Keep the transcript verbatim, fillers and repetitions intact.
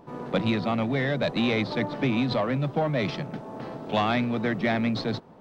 but he is unaware that E A six Bs are in the formation, flying with their jamming system.